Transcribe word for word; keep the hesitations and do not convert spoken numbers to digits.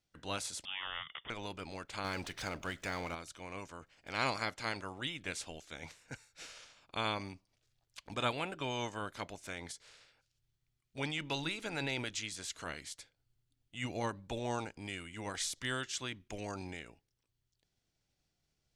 Bless his fire. I took a little bit more time to kind of break down what I was going over, and I don't have time to read this whole thing. um, but I wanted to go over a couple things. When you believe in the name of Jesus Christ, you are born new. You are spiritually born new.